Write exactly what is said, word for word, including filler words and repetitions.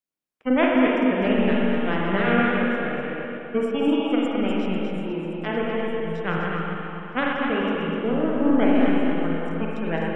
Connected to the mainland by the narrow process, this unique destination achieves elegance and charm, captivating all who may enter on its picturesque